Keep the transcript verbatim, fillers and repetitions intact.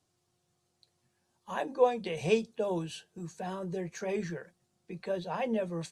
I'm going to hate those who found their treasure, because I never